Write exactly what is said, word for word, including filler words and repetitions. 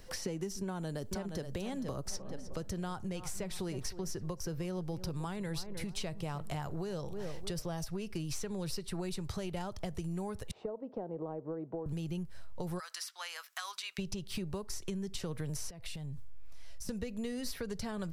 say this is not an attempt to ban books, but to not make sexually explicit books available to minors to check out at will. Just last week, a similar situation played out at the North Shelby County Library Board meeting over a display of L G B T Q books in the children's section. Some big news for the town of